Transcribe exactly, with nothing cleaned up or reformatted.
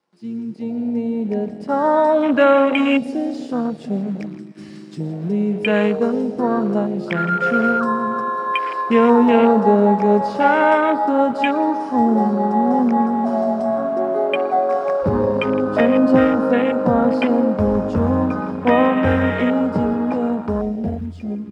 静静你的痛都一次说出，距离在灯火阑珊处，悠悠的歌唱和祝福，真诚废话先不住，我们已经越过难处。